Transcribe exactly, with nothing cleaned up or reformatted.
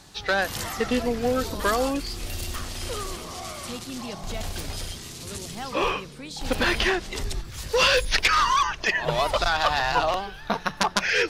Strat, it didn't work, bros. Taking the objective. A little help would be appreciated. The backhand. Let's go, dude. What the hell?